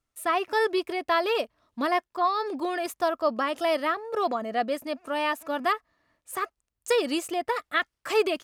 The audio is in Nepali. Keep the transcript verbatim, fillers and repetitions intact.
साइकल विक्रेताले मलाई कम गुणस्तरको बाइकलाई राम्रो भनेर बेच्ने प्रयास गर्दा साँच्चै रिसले त आँखै देखेँ।